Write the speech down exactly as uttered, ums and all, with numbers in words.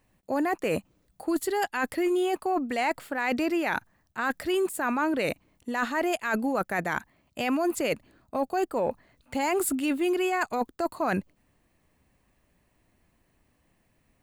ᱚᱱᱟᱛᱮ ᱠᱷᱩᱪᱨᱟᱹ ᱟᱹᱠᱷᱨᱤᱧᱤᱭᱟᱹ ᱠᱚ ᱵᱞᱮᱠ ᱯᱷᱨᱟᱭᱰᱮ ᱨᱮᱭᱟᱜ ᱟᱹᱠᱷᱨᱤᱧ ᱥᱟᱢᱟᱝ ᱨᱮ ᱞᱟᱦᱟᱨᱮ ᱟᱹᱜᱩ ᱟᱠᱟᱫᱟ, ᱮᱢᱚᱱ ᱪᱮᱫ ᱚᱠᱚᱭ ᱠᱚ ᱛᱷᱮᱝᱠᱚᱥᱜᱤᱵᱷᱤᱝ ᱨᱮᱭᱟᱜ ᱚᱠᱛᱚ ᱠᱷᱚᱱ